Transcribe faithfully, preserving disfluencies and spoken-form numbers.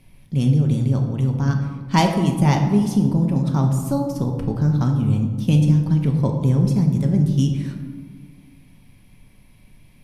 零六零六五六八，还可以在微信公众号搜索普康好女人，添加关注后留下你的问题。